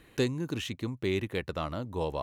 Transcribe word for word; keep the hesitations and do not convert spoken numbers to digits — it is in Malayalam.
തെങ്ങ് കൃഷിക്കും പേരുകേട്ടതാണ് ഗോവ.